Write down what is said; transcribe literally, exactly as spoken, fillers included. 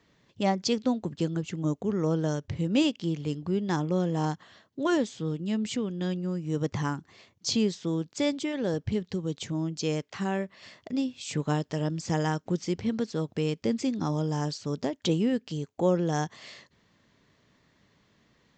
yang jikdong gubgyang chunga gu lo la pheme gi lingui na lo la ngoi su nyamshu na nyu yubatang chi su zenju le pheptu ba chung je thar ni sugar taram sala guzi phemba jokbe tenzing awala so da jeyu gi kor la